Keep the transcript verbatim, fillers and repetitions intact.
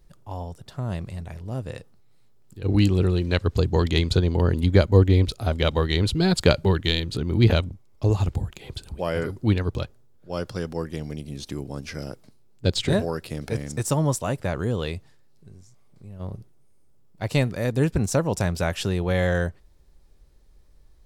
all the time, and I love it. Yeah, we literally never play board games anymore, and you got board games, I've got board games, Matt's got board games. I mean, we have a lot of board games. And we why never, we never play? Why play a board game when you can just do a one shot? That's true. Yeah. Or a campaign. It's, it's almost like that, really. It's, you know, I can't. Uh, there's been several times actually where